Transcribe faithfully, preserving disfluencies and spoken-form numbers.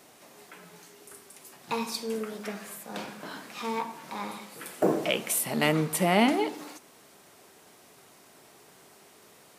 Es will ich doch sagen. Kein F. Excelente.